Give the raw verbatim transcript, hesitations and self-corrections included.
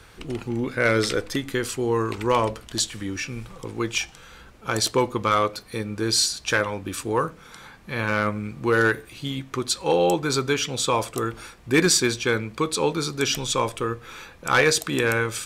who has a T K four R O B distribution, of which I spoke about in this channel before, um, where he puts all this additional software, did a sysgen, puts all this additional software, I S P F,